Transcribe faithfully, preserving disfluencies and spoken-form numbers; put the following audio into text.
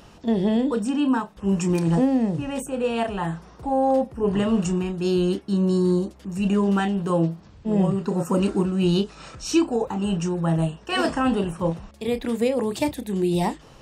o diri ma kun jumɛn la i bɛ C D R la ko problème jumɛn bɛ ini video man dɔn olu tɔgɔ fɔ ni olu ye Chiko ani Jo bala ye k'e bɛ kan joli fɔ retrouver Rokia Doumbia